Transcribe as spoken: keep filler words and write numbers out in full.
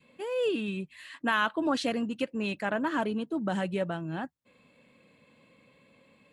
Hey, nah aku mau sharing dikit nih karena hari ini tuh bahagia banget.